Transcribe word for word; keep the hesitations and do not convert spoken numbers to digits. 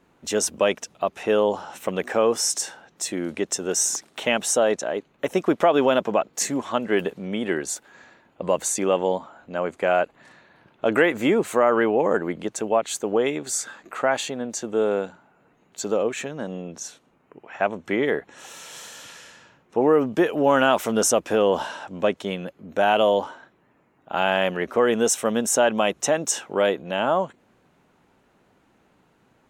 Just biked uphill from the coast to get to this campsite. I, I think we probably went up about two hundred meters above sea level. Now we've got a great view for our reward. We get to watch the waves crashing into the to the ocean and have a beer. But we're a bit worn out from this uphill biking battle. I'm recording this from inside my tent right now.